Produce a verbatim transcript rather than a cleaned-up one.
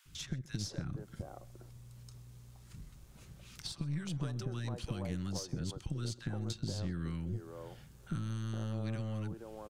Check this out. So here's my delay plugin. Let's see, let's pull this down to zero. Uh, we don't want to